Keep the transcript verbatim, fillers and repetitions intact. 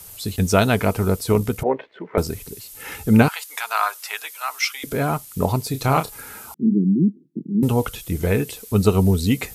sich in seiner Gratulation betont zuversichtlich. Im Nachrichtenkanal Telegram schrieb er, noch ein Zitat, unser Mut beeindruckt die Welt, unsere Musik